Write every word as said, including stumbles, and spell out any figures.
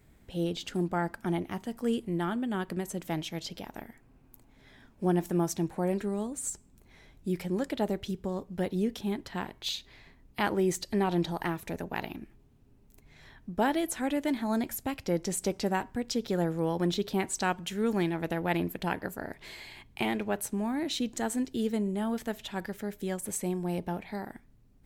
Paige to embark on an ethically non-monogamous adventure together. One of the most important rules? You can look at other people, but you can't touch. At least, not until after the wedding. But it's harder than Helen expected to stick to that particular rule when she can't stop drooling over their wedding photographer. And what's more, she doesn't even know if the photographer feels the same way about her.